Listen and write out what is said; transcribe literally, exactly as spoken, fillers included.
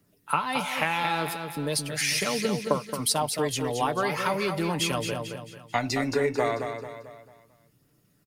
I have Mister Sheldon Burke from South Regional Library. How are you doing, Sheldon? I'm doing great, Bob.